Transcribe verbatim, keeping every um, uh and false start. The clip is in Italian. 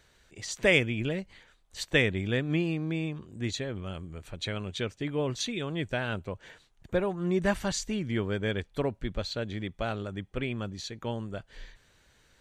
sterile, sterile mi, mi diceva, facevano certi gol, sì, ogni tanto, però mi dà fastidio vedere troppi passaggi di palla di prima, di seconda.